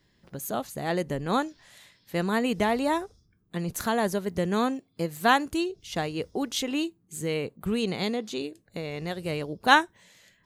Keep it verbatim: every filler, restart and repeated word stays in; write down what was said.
בסוף זה היה לדנון, והיא אמרה לי, דליה, אני צריכה לעזוב את דנון, הבנתי שהייעוד שלי זה green energy, אנרגיה ירוקה,